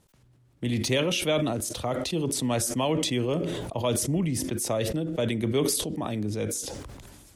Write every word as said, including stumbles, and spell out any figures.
Militärisch werden als Tragtiere zumeist Maultiere, auch als Mulis bezeichnet, bei den Gebirgstruppen eingesetzt.